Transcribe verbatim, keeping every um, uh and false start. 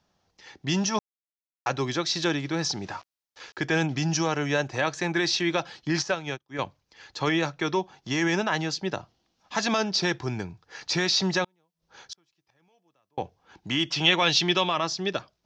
민주화 과도기적 시절이기도 했습니다. 그때는 민주화를 위한 대학생들의 시위가 일상이었고요. 저희 학교도 예외는 아니었습니다. 하지만 제 본능, 제 심장은요, 솔직히 데모보다도 미팅에 관심이 더 많았습니다.